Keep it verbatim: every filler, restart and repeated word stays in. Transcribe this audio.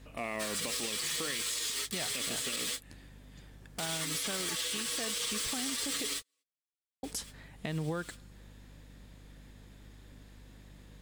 our Buffalo Trace yeah, episode. Yeah. Um, so she said she plans to get and work